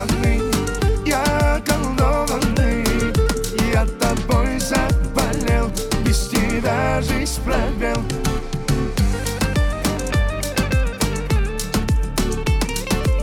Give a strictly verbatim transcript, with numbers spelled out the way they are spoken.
Я колдованный, я тобой заболел, без тебя жизнь провел.